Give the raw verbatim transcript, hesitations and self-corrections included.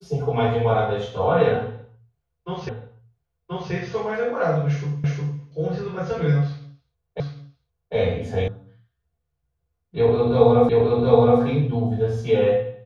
cinco mais demorado da história? Não sei, não sei se foi o mais demorado, mas foi, mas foi com certeza mais sangrento. É, isso aí. Eu, eu, eu, agora, eu, eu, eu agora fiquei em dúvida se é